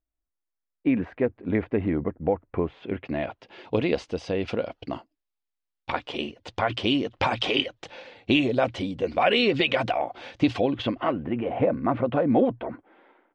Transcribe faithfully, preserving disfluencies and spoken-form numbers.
Ilsket lyfte Hubert bort Puss ur knät och reste sig för att öppna. Paket, paket, paket. Hela tiden, var eviga dag. Till folk som aldrig är hemma för att ta emot dem.